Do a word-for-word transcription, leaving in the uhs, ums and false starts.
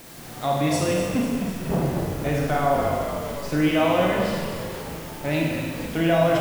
obviously, is about three dollars. I think three dollars